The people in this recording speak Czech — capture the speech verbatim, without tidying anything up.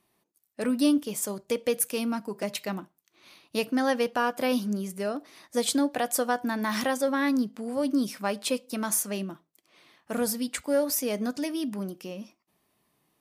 Ruděnky jsou typickýma kukačkama. Jakmile vypátrají hnízdo, začnou pracovat na nahrazování původních vajíček těma svýma. Rozvíčkujou si jednotlivý buňky,